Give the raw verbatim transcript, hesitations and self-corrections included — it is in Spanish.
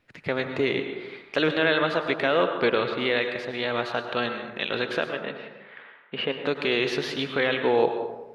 Prácticamente, tal vez no era el más aplicado, pero sí era el que salía más alto en, en los exámenes. Y siento que eso sí fue algo